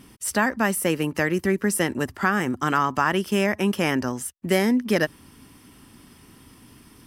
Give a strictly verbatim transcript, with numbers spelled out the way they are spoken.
Start by saving thirty-three percent with Prime on all body care and candles. Then get a